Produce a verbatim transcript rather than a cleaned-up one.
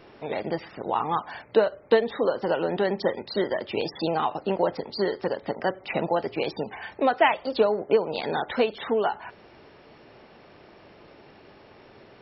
人的死亡啊，敦敦促了这个伦敦整治的决心啊，英国整治这个整个全国的决心。那么在一九五六年呢，推出了